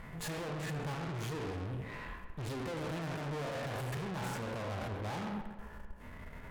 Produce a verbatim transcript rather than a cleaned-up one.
czego byśmy tam użyli? Jeżeli to jest druga etapa, druga sklepowa próba,